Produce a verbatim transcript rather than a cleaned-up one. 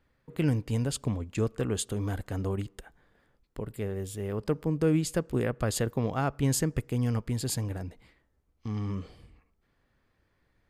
que lo entiendas como yo te lo estoy marcando ahorita, porque desde otro punto de vista pudiera parecer como, ah, piensa en pequeño, no pienses en grande. Mm.